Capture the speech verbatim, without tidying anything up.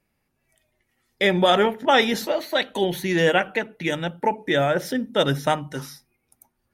En varios países se considera que tiene propiedades interesantes.